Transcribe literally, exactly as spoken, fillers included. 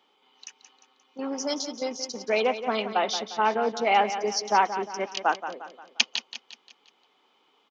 He was introduced to great acclaim by Chicago jazz disc jockey Dick Buckley.